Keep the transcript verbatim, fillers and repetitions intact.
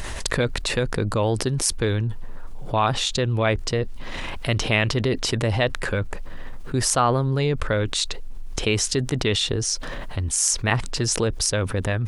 Cook took a golden spoon, washed and wiped it, and handed it to the head cook, who solemnly approached, tasted the dishes, and smacked his lips over them.